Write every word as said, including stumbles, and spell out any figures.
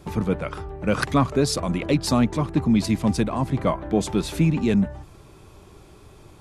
verwittig. Rig klagtes aan die Uitsaai Klagtekommissie van Suid-Afrika, posbus vier een